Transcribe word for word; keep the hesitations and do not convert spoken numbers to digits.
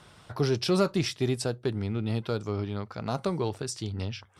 Akože čo za tých štyridsaťpäť minút, nie je to aj dvojhodinovka, na tom golfe stihneš,